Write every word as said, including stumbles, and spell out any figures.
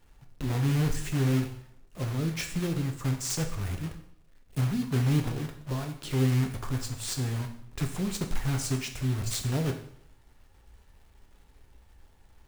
Blowing with fury, a large field in front separated, and we were enabled, by carrying a press of sail, to force a passage through a smaller